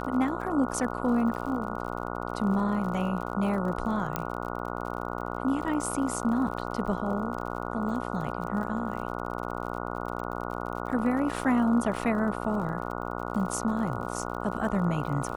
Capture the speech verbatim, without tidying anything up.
but now her looks are coy and cold, to mine they ne'er reply, and yet I cease not to behold the love light in her eye. Her very frowns are fairer far than smiles of other maidens